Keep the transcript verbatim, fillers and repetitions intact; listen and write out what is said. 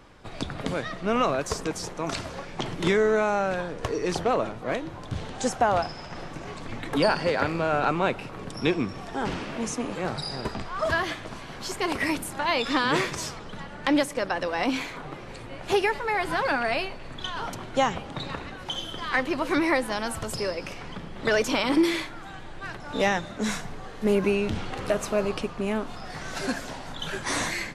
Wait, no, no, no, that's, that's, don't. You're, uh, Isabella, right? Just Bella. Yeah, hey, I'm, uh, I'm Mike Newton. Oh, nice to meet you. Yeah. yeah. Uh, she's got a great spike, huh? Yes. I'm Jessica, by the way. Hey, you're from Arizona, right? Yeah. Aren't people from Arizona supposed to be, like, really tan? Yeah. Maybe that's why they kicked me out.